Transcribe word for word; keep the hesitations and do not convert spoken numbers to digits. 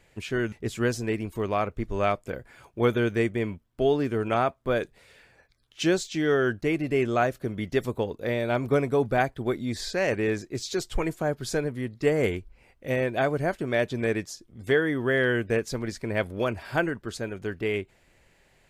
I'm sure it's resonating for a lot of people out there, whether they've been bullied or not, but just your day-to-day life can be difficult. And I'm going to go back to what you said, is it's just twenty-five percent of your day. And I would have to imagine that it's very rare that somebody's going to have one hundred percent of their day